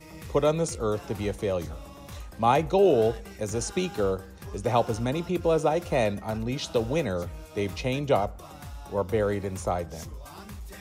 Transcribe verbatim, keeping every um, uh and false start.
put on this earth to be a failure. My goal as a speaker is to help as many people as I can unleash the winner they've chained up or buried inside them.